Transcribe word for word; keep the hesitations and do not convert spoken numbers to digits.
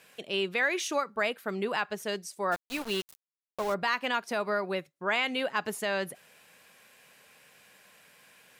A very short break from new episodes for a few weeks, but we're back in October with brand new episodes.